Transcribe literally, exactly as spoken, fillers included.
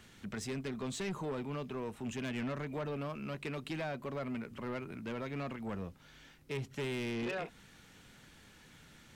el presidente del Consejo o algún otro funcionario, no recuerdo, no no es que no quiera acordarme, de verdad que no recuerdo. Este... Yeah.